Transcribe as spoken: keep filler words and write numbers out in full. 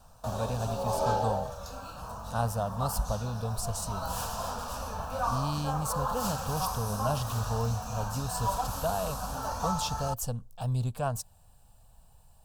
во дворе родительского дома, а заодно спалил дом соседей. И несмотря на то, что наш герой родился в Китае, он считается американским.